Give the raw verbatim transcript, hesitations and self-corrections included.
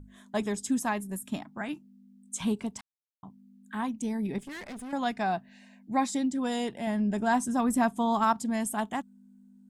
Like there's two sides of this camp, right? Take a time out. I dare you. If you're if you're like a rush into it and the glasses always half full optimist, that